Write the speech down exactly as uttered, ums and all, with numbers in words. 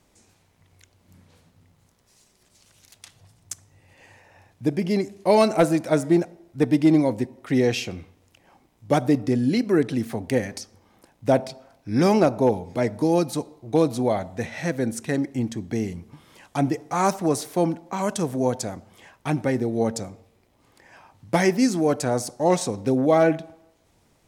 The beginning, on as it has been the beginning of the creation, but they deliberately forget that long ago, by God's, God's word, the heavens came into being, and the earth was formed out of water and by the water. By these waters also the world